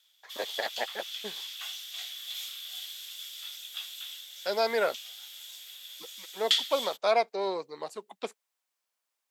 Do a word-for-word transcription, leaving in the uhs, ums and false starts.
Anda, mira, no, no ocupas matar a todos, nomás ocupas